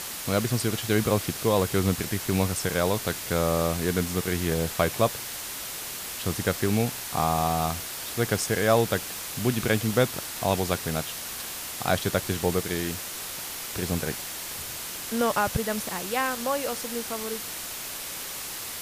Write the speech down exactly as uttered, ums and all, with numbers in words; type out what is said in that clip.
No ja by som si určite vybral fitko, ale keď sme pri tých filmoch a seriáloch, tak uh, jeden z dobrých je Fight Club, čo sa týka filmu. A čo sa týka seriálu, tak buď Breaking Bad, alebo Zaklinač. A ešte taktiež bol dobrý Prison Break. No a pridám sa aj ja, môj osobný favorit